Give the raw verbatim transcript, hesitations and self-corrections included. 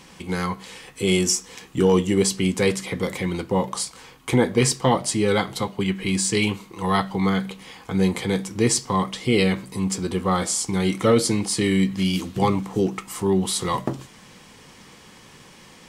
now is your U S B data cable that came in the box. Connect this part to your laptop or your P C or Apple Mac, and then connect this part here into the device. Now it goes into the one port for all slot.